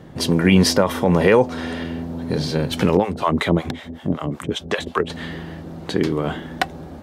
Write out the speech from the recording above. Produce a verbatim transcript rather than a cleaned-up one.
some green stuff on the hill, because uh, it's been a long time coming and I'm just desperate to uh,